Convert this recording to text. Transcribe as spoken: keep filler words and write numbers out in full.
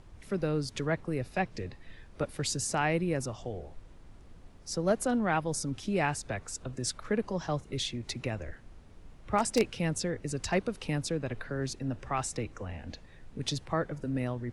for those directly affected, but for society as a whole. So let's unravel some key aspects of this critical health issue together. Prostate cancer is a type of cancer that occurs in the prostate gland, which is part of the male reproductive